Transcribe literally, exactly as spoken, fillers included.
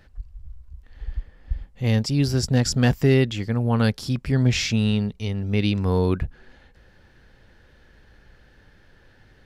And to use this next method, you're going to want to keep your machine in MIDI mode.